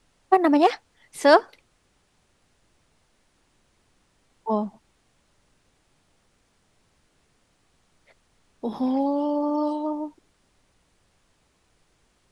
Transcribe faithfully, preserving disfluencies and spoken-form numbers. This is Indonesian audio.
Apa namanya? Se? Oh. Oh.